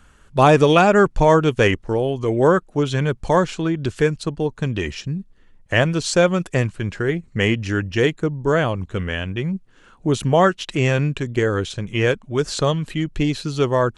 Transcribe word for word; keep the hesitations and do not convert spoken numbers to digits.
By the latter part of April the work was in a partially defensible condition, and the seventh Infantry, Major Jacob Brown commanding, was marched in to garrison it with some few pieces of artillery.